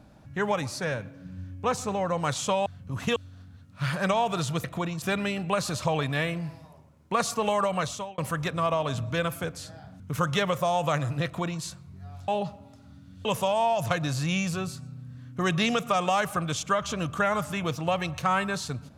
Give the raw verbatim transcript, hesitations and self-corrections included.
Hear what he said. Bless the Lord, O my soul, who healed, and all that is with iniquity. Then mean, bless his holy name. Bless the Lord, O my soul, and forget not all his benefits, who forgiveth all thine iniquities, who healeth all thy diseases, who redeemeth thy life from destruction, who crowneth thee with loving kindness and